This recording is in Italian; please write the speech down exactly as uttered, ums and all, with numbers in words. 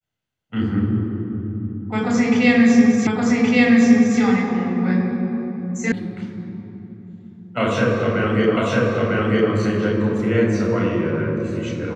Qualcosa che creano istituz qualcosa che creano istituzioni comunque. Se No certo, a meno che no certo, a meno che non sei già in confidenza poi è difficile